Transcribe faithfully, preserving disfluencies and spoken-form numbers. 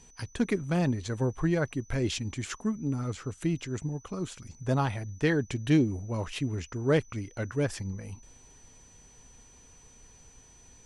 I took advantage of her preoccupation to scrutinize her features more closely than I had dared to do while she was directly addressing me.